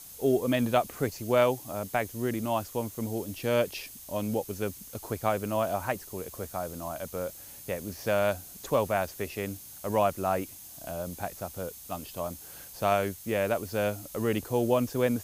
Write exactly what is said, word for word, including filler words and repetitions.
Autumn ended up pretty well. Uh, bagged a really nice one from Horton Church on what was a, a quick overnight. I hate to call it a quick overnighter, but yeah, it was uh, twelve hours fishing, arrived late, um, packed up at lunchtime. So yeah, that was a, a really cool one to end the